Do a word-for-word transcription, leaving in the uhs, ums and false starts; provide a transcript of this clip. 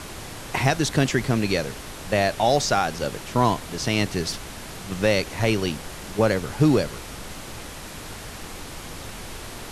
have this country come together, that all sides of it, Trump, DeSantis, Vivek, Haley, whatever, whoever,